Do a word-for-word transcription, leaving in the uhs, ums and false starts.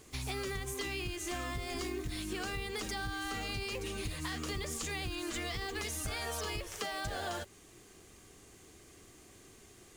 And that's the reason you're in the dark. I've been a stranger ever since we fell.